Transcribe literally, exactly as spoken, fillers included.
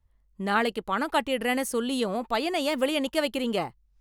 நாளைக்கு பணம் கட்டிடுறேன்னு சொல்லியும் பையன ஏன் வெளிய நிக்க வைக்கிறீங்க?